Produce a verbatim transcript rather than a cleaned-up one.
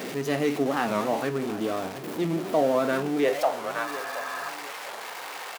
ไม่ใช่ให้กูอ่านแล้วบอกให้มึงอย่างเดียวอ่ะนี่มึงโตแล้วนะมึงเรียนจบแล้วนะ